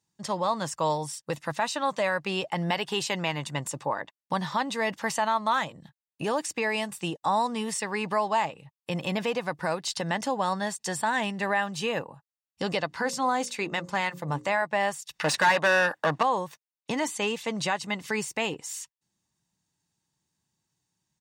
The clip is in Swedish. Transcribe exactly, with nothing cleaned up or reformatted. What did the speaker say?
mental wellness goals with professional therapy and medication management support. one hundred percent online. You'll experience the all-new Cerebral Way, an innovative approach to mental wellness designed around you. You'll get a personalized treatment plan from a therapist, prescriber, or both in a safe and judgment-free space.